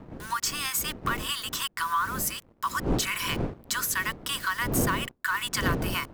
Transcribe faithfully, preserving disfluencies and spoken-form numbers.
मुझे ऐसे पढ़े लिखे गंवारों से बहुत चिढ़ है जो सड़क की गलत साइड गाड़ी चलाते हैं।